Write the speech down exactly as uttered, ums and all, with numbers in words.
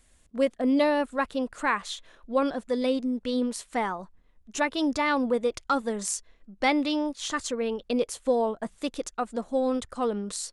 With a nerve-wracking crash, one of the laden beams fell, dragging down with it others, bending, shattering in its fall a thicket of the horned columns.